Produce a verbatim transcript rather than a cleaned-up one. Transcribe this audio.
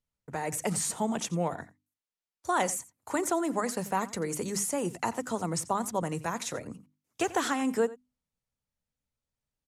bags, and so much more. Plus, Quince only works with factories that use safe, ethical, and responsible manufacturing. Get the high-end goods